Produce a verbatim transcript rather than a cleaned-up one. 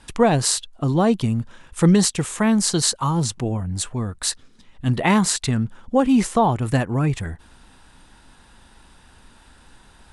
expressed a liking for Mister Francis Osborne's works and asked him what he thought of that writer.